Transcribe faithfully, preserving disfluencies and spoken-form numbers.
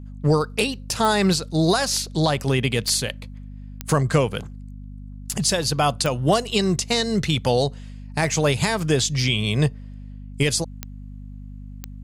were eight times less likely to get sick from COVID. It says about uh, one in ten people actually have this gene. It's